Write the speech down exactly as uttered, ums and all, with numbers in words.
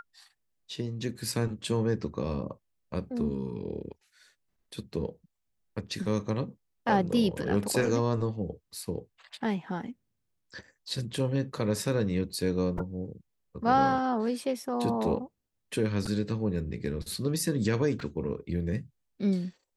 新宿三丁目とか、あと、うん。ちょっと、あっち側かなああ、ディープの、四谷なところね。側の方、そう。はいはい。三丁目からさらに四谷側の方、だから、わあ、美味しちょっと、そちょい外れた方にあるんだけど、その店のやばいところ言うね。う。うん。